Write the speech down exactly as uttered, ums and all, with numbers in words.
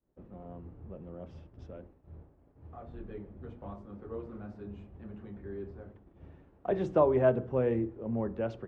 um, letting the refs decide. Obviously, a big response in the third. What was the message in between periods there? I just thought we had to play a more desperate